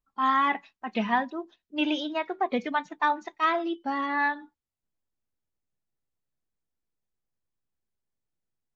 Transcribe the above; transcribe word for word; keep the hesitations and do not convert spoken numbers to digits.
Par, padahal tuh niliinnya tuh pada cuman setahun sekali, Bang.